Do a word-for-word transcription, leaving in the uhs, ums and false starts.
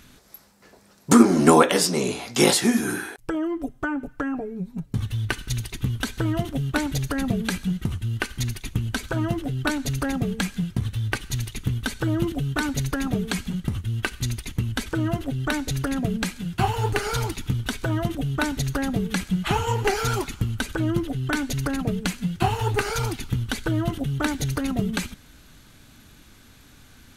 Boom, Noah Esney, guess who?